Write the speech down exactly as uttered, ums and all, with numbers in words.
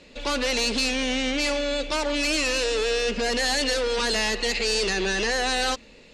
قبلهم من قرن فنادوا ولا تحين مناص